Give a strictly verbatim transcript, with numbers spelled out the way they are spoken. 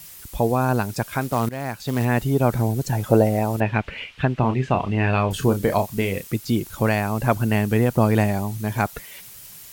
เพราะว่าหลังจากขั้นตอนแรกใช่ไหมฮะที่เราทำความเข้าใจเขาแล้วนะครับขั้นตอนที่สองเนี่ยเราชวนไปออกเดทไปจีบเขาแล้วทำคะแนนไปเรียบร้อยแล้วนะครับ